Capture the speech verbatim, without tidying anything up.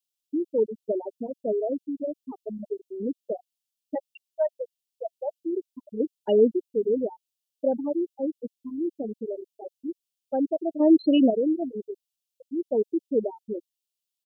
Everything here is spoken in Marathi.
ही पोलीस दलाच्या चौऱ्याऐंशीव्या स्थापनेनिमित्त छत्तीसगड चंद्रपूर ठाणे आयोजित केलेल्या प्रभावी आणि उत्साही संचलनासाठी पंतप्रधान श्री नरेंद्र मोदी यांनी कौतुक केले आहे.